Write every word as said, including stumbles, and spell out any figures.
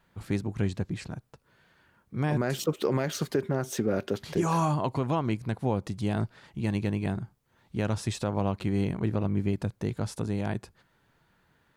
A Facebookra is depis lett. Mert... A Microsoft, a Microsoft-ét náciváltatték. Ja, akkor valamiknek volt így ilyen, igen, igen, igen, ilyen rasszista valakivé, vagy valami vétették azt az á í-t.